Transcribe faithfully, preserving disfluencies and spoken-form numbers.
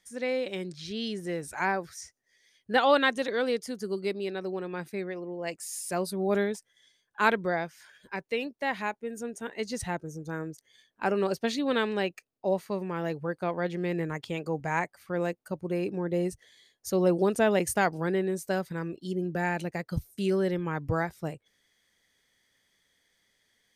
Today and Jesus, I was no, oh, and I did it earlier too to go get me another one of my favorite little like seltzer waters. Out of breath. I think that happens sometimes. It just happens sometimes. I don't know, especially when I'm like off of my like workout regimen and I can't go back for like a couple day more days. So like once I like stop running and stuff and I'm eating bad, like I could feel it in my breath. Like